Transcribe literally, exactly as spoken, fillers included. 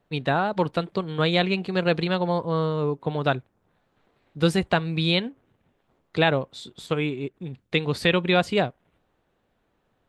limitada, por tanto no hay alguien que me reprima como, eh, como tal. Entonces también, claro, s- soy, eh, tengo cero privacidad.